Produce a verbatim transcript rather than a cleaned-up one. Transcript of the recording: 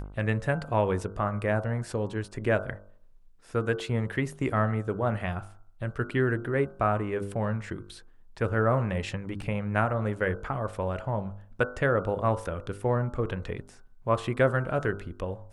and intent always upon gathering soldiers together, so that she increased the army the one half, and procured a great body of foreign troops, till her own nation became not only very powerful at home, but terrible also to foreign potentates, while she governed other people